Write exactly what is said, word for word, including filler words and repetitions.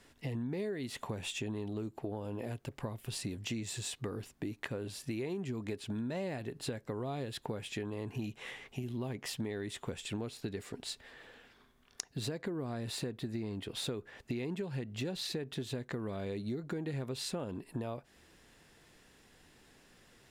and Mary's question in Luke one at the prophecy of Jesus' birth, because the angel gets mad at Zechariah's question and he, he likes Mary's question. What's the difference? Zechariah said to the angel, so the angel had just said to Zechariah, you're going to have a son. Now,